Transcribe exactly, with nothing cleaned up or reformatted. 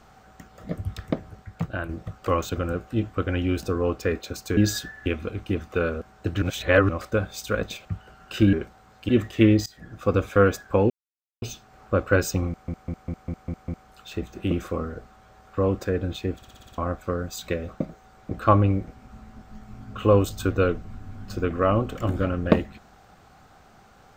And we're also gonna we're gonna use the rotate just to give give the the sharing of the stretch. Key give keys for the first pose by pressing Shift E for rotate and Shift R for scale. And coming close to the to the ground, I'm gonna make